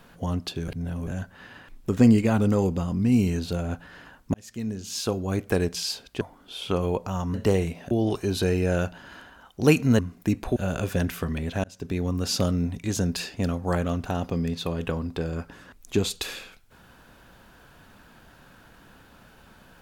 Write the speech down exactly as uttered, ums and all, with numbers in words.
want to know. Uh, the thing you got to know about me is uh, my skin is so white that it's just, so um, day. Pool is a uh, late in the, the pool uh, event for me. It has to be when the sun isn't, you know, right on top of me, so I don't uh, just